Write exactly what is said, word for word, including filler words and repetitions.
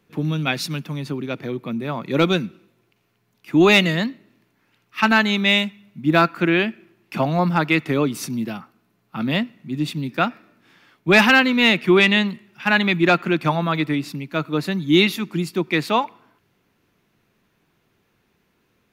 본문 말씀을 통해서 우리가 배울 건데요. 여러분, 교회는 하나님의 미라클을 경험하게 되어 있습니다. 아멘? 믿으십니까? 왜 하나님의 교회는 하나님의 미라클을 경험하게 되어 있습니까? 그것은 예수 그리스도께서